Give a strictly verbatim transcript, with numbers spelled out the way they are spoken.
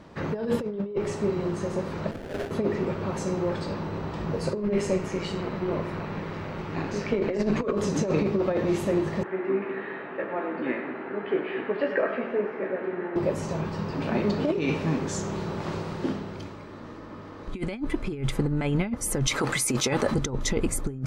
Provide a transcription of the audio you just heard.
The other thing you may experience is if, if you think that you're passing water. It's only a sensation that you love. Okay, it's important to tell people about these things because they do get worried. Yeah. Okay, we've just got a few things to get ready and then we'll get started. Right, okay? Okay, thanks. You're then prepared for the minor surgical procedure that the doctor explained